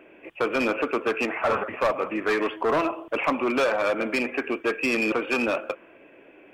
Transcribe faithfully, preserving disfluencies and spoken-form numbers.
سجلنا ستة وثلاثين حالة إصابة بفيروس كورونا. الحمد لله من بين ستة وثلاثين سجلنا